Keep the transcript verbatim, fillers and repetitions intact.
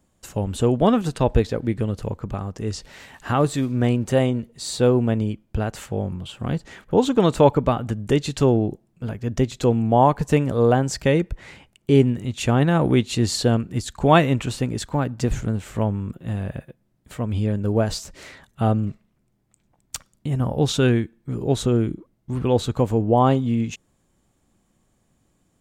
platform. So one of the topics that we're going to talk about is how to maintain so many platforms, right? We're also going to talk about the digital, like the digital marketing landscape in China, which is um, it's quite interesting. It's quite different from uh, from here in the West. Um, you know, also, also we will also cover why you